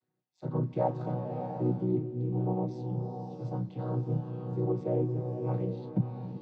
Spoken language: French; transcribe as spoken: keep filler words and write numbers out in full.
cinquante-quatre, B D, numéro vingt-six, soixante-quinze, zéro seize, Paris.